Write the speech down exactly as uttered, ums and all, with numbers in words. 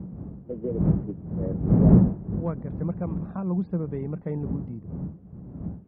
waa gartay marka maxaa lagu sababeeyay marka in lagu diido